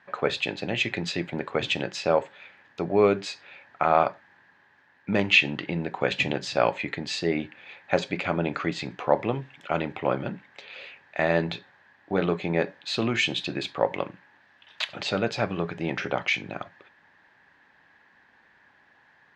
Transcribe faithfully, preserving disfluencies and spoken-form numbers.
questions. And as you can see from the question itself, the words are mentioned in the question itself. You can see has become an increasing problem, unemployment, and we're looking at solutions to this problem. So let's have a look at the introduction now.